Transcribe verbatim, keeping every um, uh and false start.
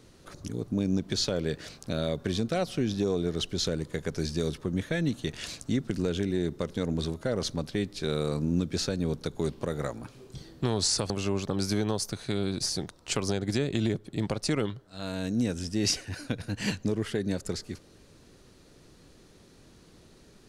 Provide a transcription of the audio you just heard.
И вот мы написали э, презентацию, сделали, расписали, как это сделать по механике, и предложили партнерам из ВК рассмотреть э, написание вот такой вот программы. Ну, же уже там с девяностых, черт знает где, или импортируем? А, нет, здесь нарушение авторских